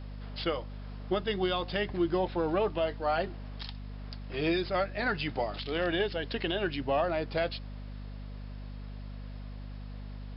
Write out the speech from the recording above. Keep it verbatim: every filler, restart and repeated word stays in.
So, one thing we all take when we go for a road bike ride is our energy bar. So there it is. I took an energy bar and I attached